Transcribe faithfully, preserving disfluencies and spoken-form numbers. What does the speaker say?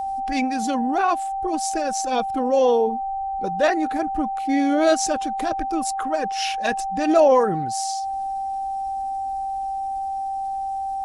Thing is a rough process after all, but then you can procure such a capital scratch at Delorme's.